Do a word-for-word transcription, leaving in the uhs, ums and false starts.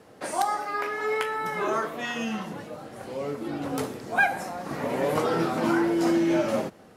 Barfy! Barfy! What?